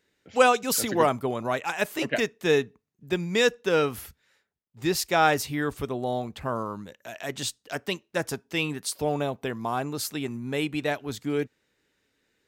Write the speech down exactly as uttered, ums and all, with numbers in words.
Well, you'll see where good... I'm going, right? I think okay. that the the myth of this guy's here for the long term, I, I just I think that's a thing that's thrown out there mindlessly, and maybe that was good.